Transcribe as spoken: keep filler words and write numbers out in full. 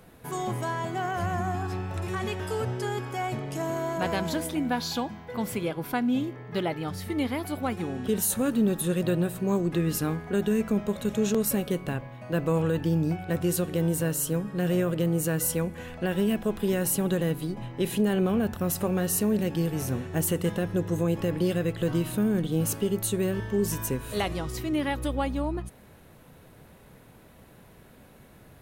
Vos valeurs à l'écoute des cœurs. Madame Jocelyne Vachon, conseillère aux familles de l'Alliance funéraire du Royaume. Qu'il soit d'une durée de neuf mois ou deux ans, le deuil comporte toujours cinq étapes. D'abord le déni, la désorganisation, la réorganisation, la réappropriation de la vie et finalement la transformation et la guérison. À cette étape, nous pouvons établir avec le défunt un lien spirituel positif. L'Alliance funéraire du Royaume